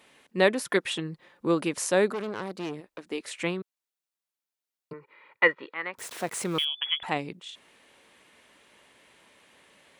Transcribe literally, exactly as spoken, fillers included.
No description will give so good an idea of the extreme as the annexed facsimile page.